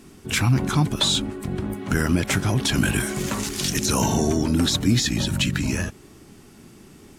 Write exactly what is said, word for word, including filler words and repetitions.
Electronic compass, barometric altimeter. It's a whole new species of G P S.